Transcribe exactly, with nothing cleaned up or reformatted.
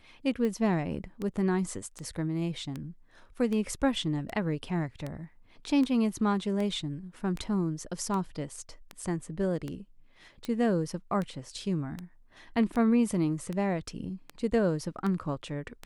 It was varied with the nicest discrimination, for the expression of every character, changing its modulation from tones of softest sensibility to those of archest humour, and from reasoning severity to those of uncultured